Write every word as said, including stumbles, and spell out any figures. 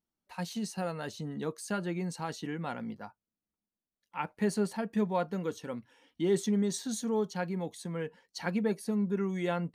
다시 살아나신 역사적인 사실을 말합니다. 앞에서 살펴보았던 것처럼 예수님이 스스로 자기 목숨을 자기 백성들을 위한